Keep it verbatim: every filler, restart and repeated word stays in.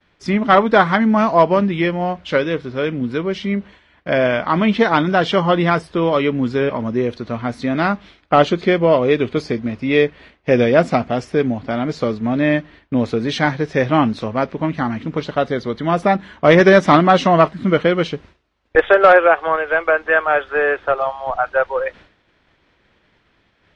سیم قرار بود در همین ماه آبان دیگه ما شاهد افتتاح موزه باشیم، اما اینکه الان در چه حالی هست و آیا موزه آماده افتتاح هست یا نه، قرار شد که با آقای دکتر سید مهدی هدایت سرپرست محترم سازمان نوسازی شهر تهران صحبت بکنیم که همکنون پشت خط ارتباطی ما هستن. آقای هدایت سلام بر شما، وقتتون بخیر باشه. بسم الله الرحمن الرحیم. بنده هم عرض سلام و ادب و